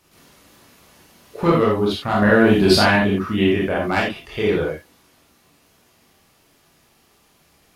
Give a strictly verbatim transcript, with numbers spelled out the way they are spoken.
Quiver was primarily designed and created by Mike Taylor.